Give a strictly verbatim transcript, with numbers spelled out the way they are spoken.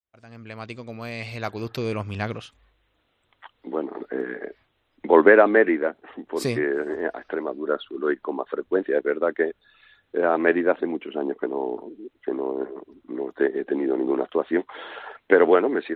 Tan emblemático como es el Acueducto de los Milagros. Bueno, eh, volver a Mérida, porque sí. A Extremadura suelo ir con más frecuencia. Es verdad que a Mérida hace muchos años que no que no, no he tenido ninguna actuación, pero bueno, me sigue